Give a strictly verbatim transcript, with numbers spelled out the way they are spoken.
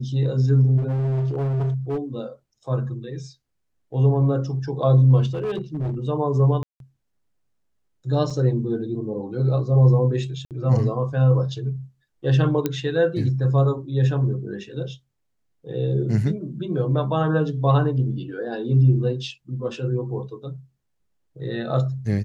iki Aziz Yıldırım dönemindeki oyun futbolun da farkındayız. O zamanlar çok çok adil maçlar yönetilmiyordu. Zaman zaman Galatasaray'ın böyle durumlar oluyor. Zaman zaman Beşiktaş'ın, zaman zaman Fenerbahçe'nin. Yaşanmadık şeyler değil. İlk defa da yaşanmıyor böyle şeyler. Ee, bilmiyorum. Ben, bana birazcık bahane gibi geliyor. Yani yedi yılda hiç bir başarı yok ortada. Ee, artık evet.